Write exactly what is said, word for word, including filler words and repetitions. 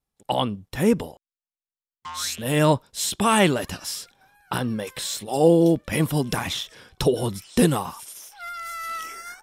on table. Snail spy lettuce and make slow, painful dash towards dinner.